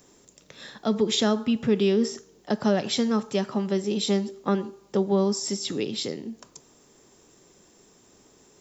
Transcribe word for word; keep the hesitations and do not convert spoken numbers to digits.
a book shall be produced, a collection of their conversations on the world's situation